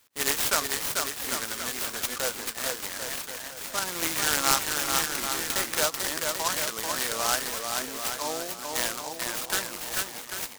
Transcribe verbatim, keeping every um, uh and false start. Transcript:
It is something, something even a mission the President has here. Finally, you're an opportunity to pick up and partially realize old and old strength.